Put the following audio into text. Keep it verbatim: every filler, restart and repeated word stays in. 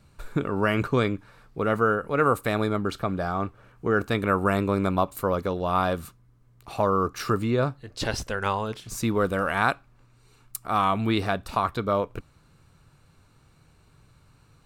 wrangling whatever whatever family members come down. We were thinking of wrangling them up for like a live horror trivia and test their knowledge, see where they're at. Um, we had talked about